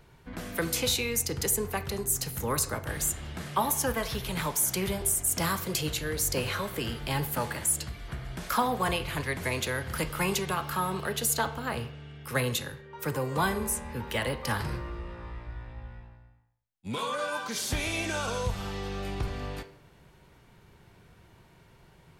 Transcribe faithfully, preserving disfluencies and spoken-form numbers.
From tissues to disinfectants to floor scrubbers. All so that he can help students, staff, and teachers stay healthy and focused. Call one eight hundred Grainger, click Grainger dot com, or just stop by. Grainger, for the ones who get it done. Moto Casino.